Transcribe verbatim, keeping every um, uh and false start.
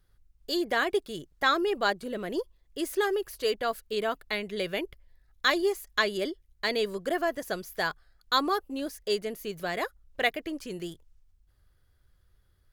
ఈ దాడికి తామే బాధ్యులమని Islamic state of Iraq and లెవంట్, ISIL అనే ఉగ్రవాద సంస్థ అమాక్ న్యూస్ ఏజెన్సీ ద్వారా ప్రకటించింది.